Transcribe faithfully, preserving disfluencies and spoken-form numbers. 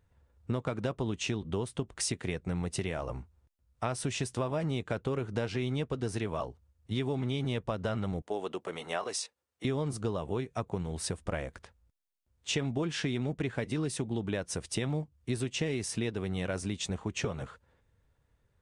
Но когда получил доступ к секретным материалам, о существовании которых даже и не подозревал, его мнение по данному поводу поменялось, и он с головой окунулся в проект. Чем больше ему приходилось углубляться в тему, изучая исследования различных ученых,